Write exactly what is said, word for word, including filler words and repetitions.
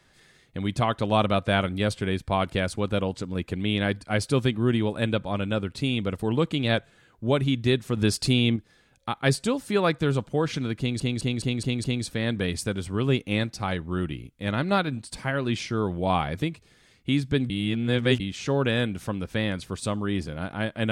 And we talked a lot about that on yesterday's podcast, what that ultimately can mean. I, I still think Rudy will end up on another team, but if we're looking at what he did for this team, I still feel like there's a portion of the Kings, Kings, Kings, Kings, Kings, Kings fan base that is really anti-Rudy, and I'm not entirely sure why. I think he's been in the short end from the fans for some reason. I, I, I